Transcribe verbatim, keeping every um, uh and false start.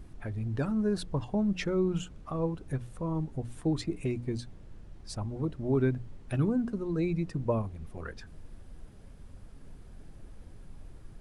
Having done this, Pahom chose out a farm of forty acres, some of it wooded, and went to the lady to bargain for it.